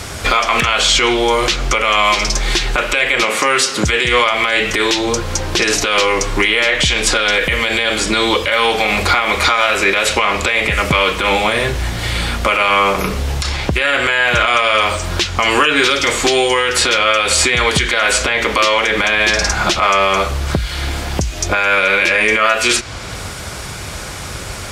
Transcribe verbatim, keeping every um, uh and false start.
Uh, I'm not sure, but um, I think in the first video I might do is the reaction to Eminem's new album Kamikaze. That's what I'm thinking about doing. But um, yeah, man, uh, I'm really looking forward to uh, seeing what you guys think about it, man. Uh, uh, and you know, I just